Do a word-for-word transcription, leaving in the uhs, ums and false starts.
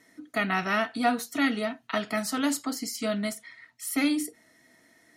Canadá y Australia alcanzó las posiciones seis